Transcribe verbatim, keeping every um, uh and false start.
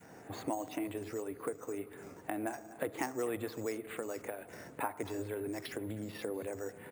small changes really quickly, and that I can't really just wait for like a packages or the next release or whatever.